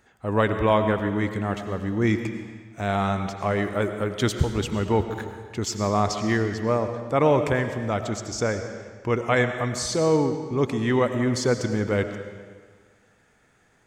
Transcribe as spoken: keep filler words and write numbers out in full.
I write a blog every week, an article every week, and I, I, I just published my book just in the last year as well. That all came from that, just to say. But I am I'm so lucky. You you said to me about